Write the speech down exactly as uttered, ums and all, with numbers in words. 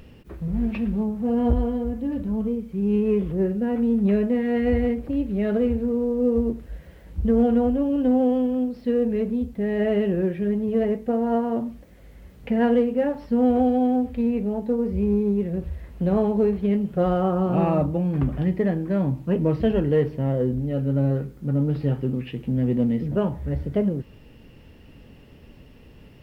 Moi je m'en vade dans les îles, ma mignonnette, y viendrez-vous? Non, non, non, non, se me dit-elle, je n'irai pas, car les garçons qui vont aux îles n'en reviennent pas. Ah bon, elle était là-dedans. Oui. Bon, ça je le laisse, hein. Il y a de la Madame Le Cerf de Louchet qui me l'avait donné ça. Bon, ben, c'est à nous.